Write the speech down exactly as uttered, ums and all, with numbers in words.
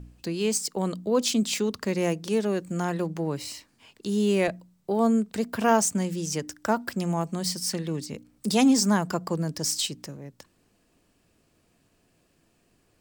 то есть он очень чутко реагирует на любовь. И он прекрасно видит, как к нему относятся люди. Я не знаю, как он это считывает.